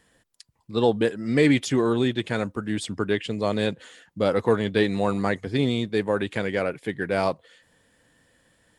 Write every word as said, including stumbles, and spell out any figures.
A little bit, maybe too early to kind of produce some predictions on it, but according to Dayton Moore and Mike Matheny, they've already kind of got it figured out.